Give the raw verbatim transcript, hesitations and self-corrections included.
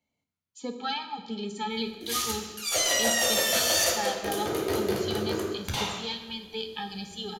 Se pueden utilizar electrodos especiales para trabajo en condiciones especialmente agresivas.